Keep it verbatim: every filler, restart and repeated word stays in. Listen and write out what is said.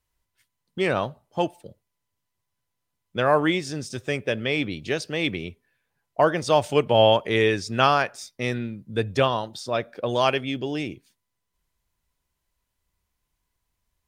you know, hopeful. There are reasons to think that maybe, just maybe, Arkansas football is not in the dumps like a lot of you believe.